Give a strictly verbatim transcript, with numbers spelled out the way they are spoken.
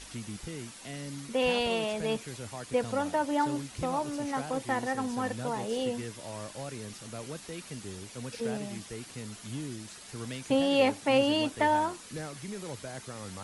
de, de, de pronto había un zombie, una cosa rara, un muerto ahí. Sí, sí, es feíto.